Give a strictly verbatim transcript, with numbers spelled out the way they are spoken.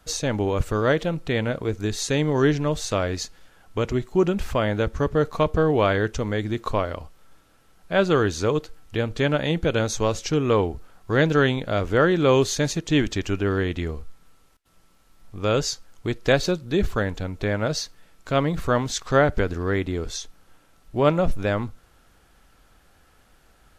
Assemble a ferrite antenna with the same original size, but we couldn't find a proper copper wire to make the coil. As a result, the antenna impedance was too low, rendering a very low sensitivity to the radio. Thus, we tested different antennas coming from scrapped radios. One of them